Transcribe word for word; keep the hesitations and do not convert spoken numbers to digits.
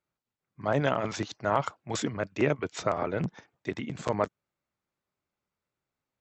Meiner Ansicht nach muss immer der bezahlen, der die Information